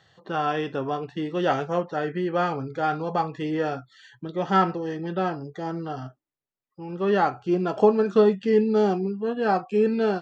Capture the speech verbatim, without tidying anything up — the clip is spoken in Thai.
ใจแต่บางทีก็อยากให้เข้าใจพี่บ้างเหมือนกันว่าบางทีอะมันก็ห้ามตัวเองไม่ได้เหมือนกันน่ะมันก็อยากกินน่ะคนมันเคยกินน่ะมันก็อยากกินน่ะ